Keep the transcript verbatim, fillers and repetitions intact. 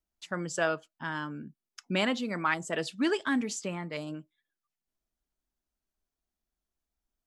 terms of um, managing your mindset is really understanding